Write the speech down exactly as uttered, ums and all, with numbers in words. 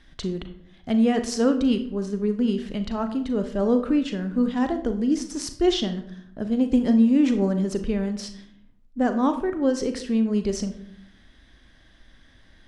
and yet so deep was the relief in talking to a fellow creature who hadn't the least suspicion of anything unusual in his appearance, that Lawford was extremely disengaged.